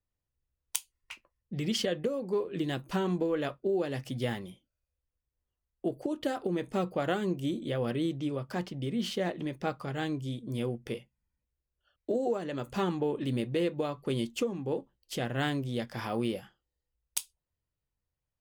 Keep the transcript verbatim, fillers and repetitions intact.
Dirisha dogo lina pambo la ua la kijani. Ukuta umepakwa rangi ya waridi wakati dirisha limepakwa rangi nyeupe. Ua la mapambo limebebwa kwenye chombo cha rangi ya kahawia.